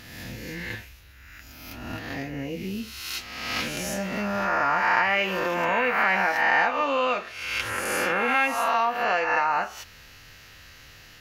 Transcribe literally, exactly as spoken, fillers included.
Maybe. I don't know if I have to have a look through my stuff like that.